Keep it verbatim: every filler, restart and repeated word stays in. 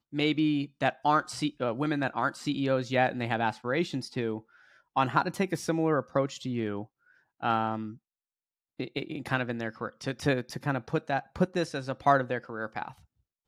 maybe that aren't C- uh, women that aren't C E Os yet and they have aspirations to, on how to take a similar approach to you, um, in, in kind of in their career, to to to kind of put that put this as a part of their career path?